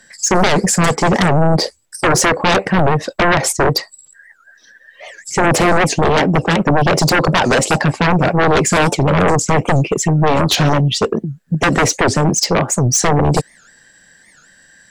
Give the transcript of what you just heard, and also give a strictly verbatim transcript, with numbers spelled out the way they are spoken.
So I'm very excited and also quite kind of arrested simultaneously at the fact that we get to talk about this. Like, I find that really exciting, and I also think it's a real challenge that, that this presents to us on so many different